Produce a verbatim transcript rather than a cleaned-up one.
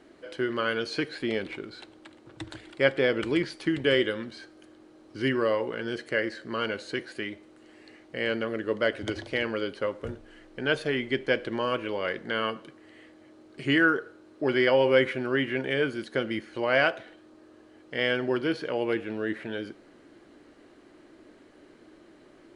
to minus sixty inches. You have to have at least two datums, zero, in this case minus sixty, and I'm going to go back to this camera that's open, and that's how you get that to modulate. Now here where the elevation region is, it's going to be flat, and where this elevation region is